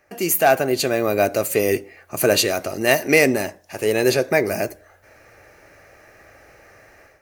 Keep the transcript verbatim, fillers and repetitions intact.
Tisztát tanítsa meg magát a férj a feleség által. Ne? Miért ne? Hát egy rendeset meg lehet.